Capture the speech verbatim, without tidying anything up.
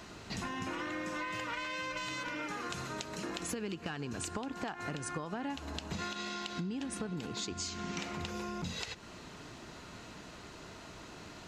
Sa velikanima sporta razgovara Miroslav Nešić.